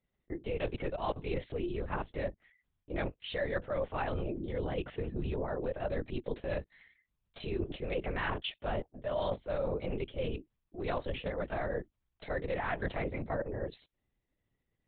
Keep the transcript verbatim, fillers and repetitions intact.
your data, because obviously you have to, you know, share your profile and your likes and who you are with other people to to to make a match. But they'll also indicate, we also share with our targeted advertising partners